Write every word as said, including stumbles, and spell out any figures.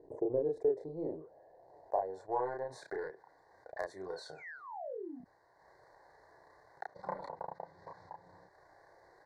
will minister to you by His Word and Spirit as you listen.